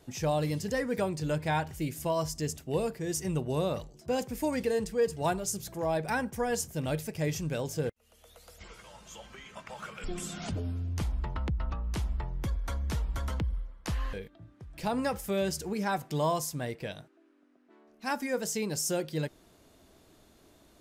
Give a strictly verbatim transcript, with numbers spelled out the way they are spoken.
I'm Charlie, and today we're going to look at the fastest workers in the world. But before we get into it, why not subscribe and press the notification bell too. Click on Zombie Apocalypse. Coming up first, we have Glassmaker. Have you ever seen a circular